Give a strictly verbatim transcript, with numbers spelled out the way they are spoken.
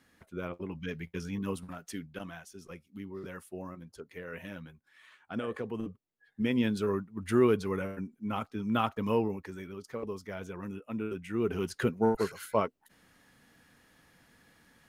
to that a little bit because he knows we're not two dumbasses. Like we were there for him and took care of him. And I know a couple of the minions or, or druids or whatever knocked him, knocked him over because they, there was a couple of those guys that were under, under the druid hoods couldn't work with a fuck.